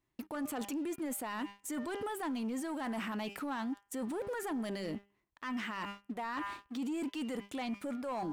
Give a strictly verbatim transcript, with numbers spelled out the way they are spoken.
कनसाल्टिं बिजनेसआ जोबोद मोजाङैनो जौगानो हानायखौ आं जोबोद मोजां मोनो। आंहा दा गिदिर गिदिर क्लाइन्टफोर दं।